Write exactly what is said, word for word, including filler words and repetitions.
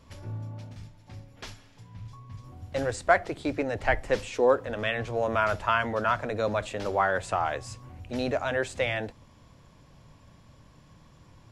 In respect to keeping the tech tips short in a manageable amount of time, we're not going to go much into wire size. You need to understand